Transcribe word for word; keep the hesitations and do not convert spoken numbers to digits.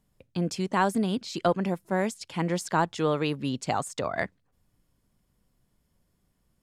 In two thousand eight, she opened her first Kendra Scott jewelry retail store.